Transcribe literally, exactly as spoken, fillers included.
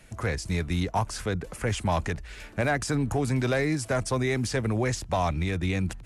Crest near the Oxford Fresh Market. An accident causing delays. That's on the M seven westbound near the N